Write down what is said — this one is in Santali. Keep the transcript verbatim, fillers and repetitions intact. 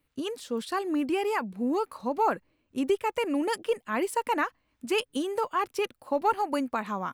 ᱤᱧ ᱥᱳᱥᱟᱞ ᱢᱤᱰᱤᱭᱟ ᱨᱮᱭᱟᱜ ᱵᱷᱩᱣᱟᱹ ᱠᱷᱚᱵᱚᱨ ᱤᱫᱤ ᱠᱟᱛᱮ ᱱᱩᱱᱟᱹᱜ ᱜᱤᱧ ᱟᱹᱲᱤᱥ ᱟᱠᱟᱱᱟ ᱡᱮ ᱤᱧ ᱫᱚ ᱟᱨ ᱪᱮᱫ ᱠᱷᱚᱵᱚᱨ ᱦᱚᱸ ᱵᱟᱹᱧ ᱯᱟᱲᱦᱟᱣᱟ ᱾